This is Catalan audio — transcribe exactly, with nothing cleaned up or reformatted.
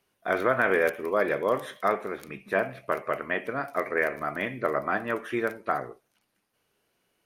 Es van haver de trobar llavors altres mitjans per permetre el rearmament d'Alemanya Occidental.